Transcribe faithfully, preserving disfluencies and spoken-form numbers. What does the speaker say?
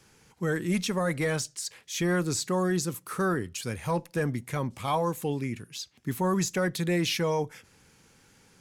where each of our guests share the stories of courage that helped them become powerful leaders. Before we start today's show,